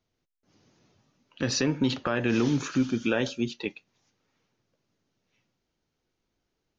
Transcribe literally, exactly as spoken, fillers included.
Es sind nicht beide Lungenflügel gleich wichtig.